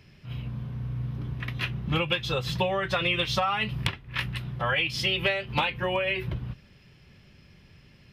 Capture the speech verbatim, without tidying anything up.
Little bits of storage on either side. Our A C vent, microwave.